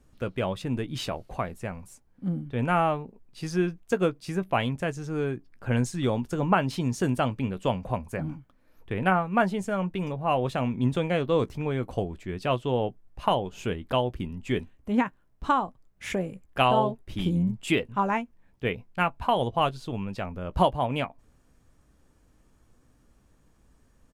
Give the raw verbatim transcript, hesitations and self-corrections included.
的表现的一小块这样子。嗯，对，那其实这个其实反映在这是可能是有这个慢性肾脏病的状况这样。嗯、对，那慢性肾脏病的话，我想民众应该有都有听过一个口诀，叫做泡水高频券。等一下，泡水高频券。好，来，对，那泡的话就是我们讲的泡泡尿。